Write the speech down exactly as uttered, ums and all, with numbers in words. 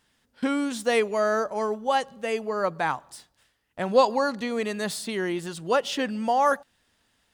whose they were or what they were about. And what we're doing in this series is what should mark